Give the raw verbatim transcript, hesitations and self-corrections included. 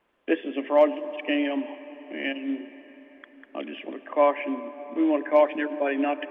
This is a fraudulent scam, and I just want to caution, we want to caution everybody not to